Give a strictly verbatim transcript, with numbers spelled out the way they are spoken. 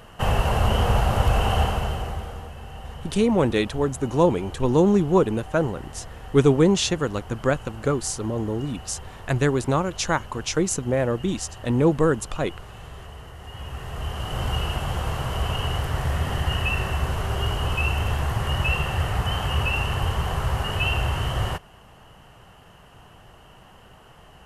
He came one day towards the gloaming to a lonely wood in the fenlands, where the wind shivered like the breath of ghosts among the leaves, and there was not a track or trace of man or beast, and no bird's pipe.